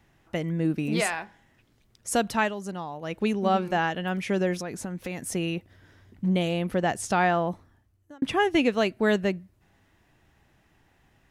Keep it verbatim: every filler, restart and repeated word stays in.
in movies. Yeah. Subtitles and all. Like, we love mm-hmm. that. And I'm sure there's like some fancy name for that style. I'm trying to think of like where the